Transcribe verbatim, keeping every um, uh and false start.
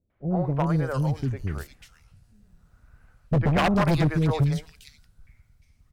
own vine and their own fig tree. Did God want to give Israel a king?